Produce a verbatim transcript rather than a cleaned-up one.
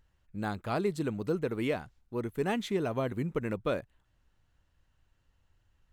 நான் காலேஜ்ல முதல் தடவையா ஒரு ஃபினான்ஷியல் அவார்ட் வின் பண்ணுனப்ப